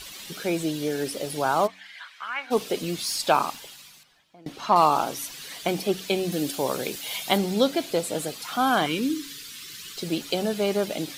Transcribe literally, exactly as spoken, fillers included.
crazy years as well. I hope that you stop and pause and take inventory and look at this as a time to be innovative and